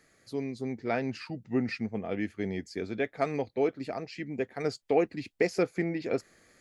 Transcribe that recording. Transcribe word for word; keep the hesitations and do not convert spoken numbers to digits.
so 'n so 'n kleinen Schub wünschen von Albi Frenetzi. Also, der kann noch deutlich anschieben, der kann es deutlich besser, finde ich, als